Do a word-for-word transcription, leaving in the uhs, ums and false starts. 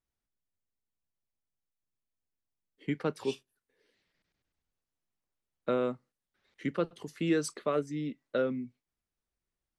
Hypertrophie. Äh, Hypertrophie ist quasi, ähm,